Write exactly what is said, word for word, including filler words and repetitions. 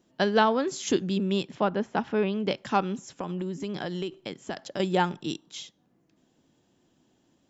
allowance should be made for the suffering that comes from losing a leg at such a young age